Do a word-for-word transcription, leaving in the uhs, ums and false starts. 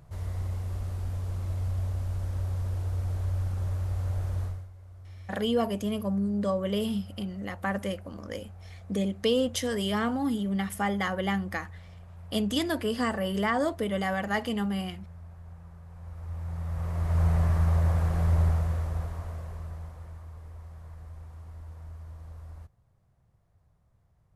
Arriba que tiene como un doblez en la parte como de, del pecho, digamos, y una falda blanca. Entiendo que es arreglado, pero la verdad que no me...